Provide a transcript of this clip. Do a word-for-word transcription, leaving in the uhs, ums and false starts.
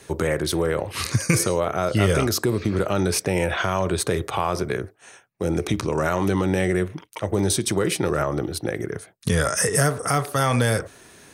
were bad as well. So I, yeah. I think it's good for people to understand how to stay positive when the people around them are negative or when the situation around them is negative. Yeah, I've, I've found that